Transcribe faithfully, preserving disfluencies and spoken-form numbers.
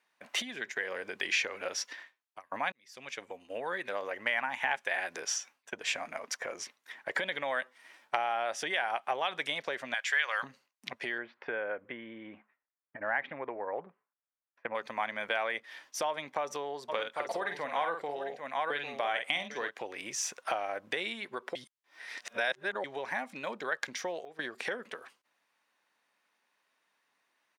teaser trailer that they showed us uh, reminded me so much of Omori that I was like, man, I have to add this to the show notes because I couldn't ignore it. Uh, so yeah, a lot of the gameplay from that trailer appears to be interaction with the world, similar to Monument Valley, solving puzzles, but puzzles, according to an article, according to an article written by Android Police, uh, they report that you will have no direct control over your character.